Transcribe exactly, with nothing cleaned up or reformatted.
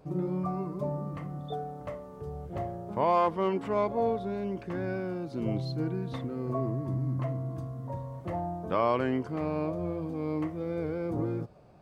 knows. Far from troubles and cares and city snows, darling, come there with